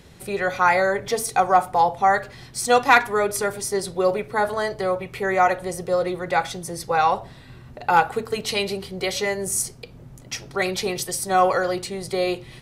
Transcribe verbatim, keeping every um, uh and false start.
feet or higher, just a rough ballpark. Snow-packed road surfaces will be prevalent. There will be periodic visibility reductions as well. Uh, quickly changing conditions. Rain changed the snow early Tuesday.